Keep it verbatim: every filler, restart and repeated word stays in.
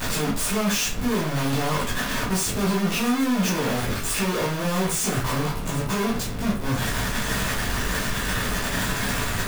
The flush beam made out was spread in genuine joy through a wide circle of great people.